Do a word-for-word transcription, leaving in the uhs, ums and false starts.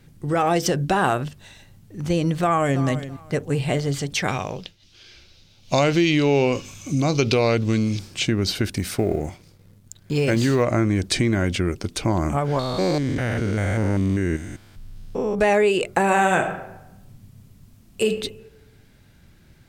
rise above the environment that we had as a child. Ivy, your mother died when she was fifty-four. Yes. And you were only a teenager at the time. I was. Oh, Barry, uh, it